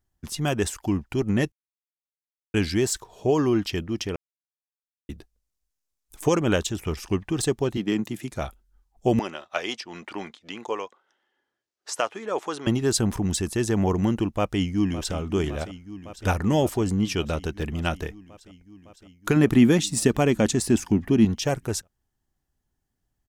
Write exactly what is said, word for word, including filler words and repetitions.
mulțimea de sculpturi net prăjuiesc holul ce duce la David. Formele acestor sculpturi se pot identifica. O mână aici, un trunchi dincolo. Statuile au fost menite să înfrumusețeze mormântul papei Iulius al doilea, dar nu au fost niciodată terminate. Când le privești, se pare că aceste sculpturi încearcă să